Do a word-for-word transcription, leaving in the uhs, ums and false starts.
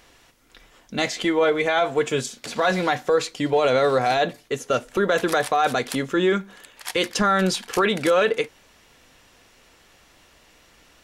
Next Cuboid we have, which was surprisingly my first Cuboid I've ever had. It's the three by three by five by Cube for You. It turns pretty good. It